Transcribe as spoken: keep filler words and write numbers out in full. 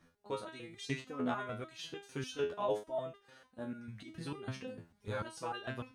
großartige Geschichte und da haben wir wirklich Schritt für Schritt aufbauend ähm, die Episoden erstellt. Ja. Das war halt einfach